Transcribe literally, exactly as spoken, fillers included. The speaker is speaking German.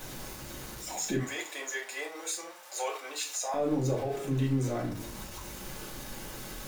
Auf dem Weg, den wir gehen müssen, sollten nicht Zahlen unser Hauptanliegen sein.